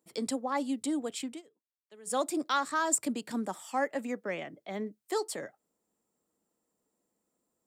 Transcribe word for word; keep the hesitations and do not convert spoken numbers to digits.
into why you do what you do. The resulting ahas can become the heart of your brand and filter